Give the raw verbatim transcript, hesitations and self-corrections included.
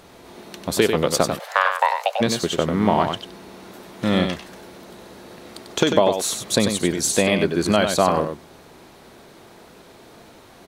I'll see if I've got something. This, which I might. Yeah. Two bolts seems to be the standard. There's no sign of